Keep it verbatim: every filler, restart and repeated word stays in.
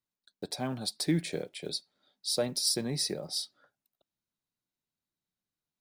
The town has two churches: Saint Synesios